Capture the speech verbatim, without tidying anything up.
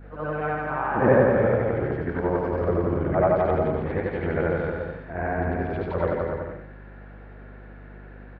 and it's just quite